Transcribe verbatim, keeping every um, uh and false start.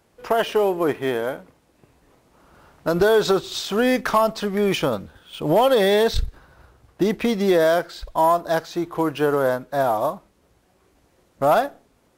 Pressure over here, and there's a three contribution. So one is dp dx on x equals zero and L, right?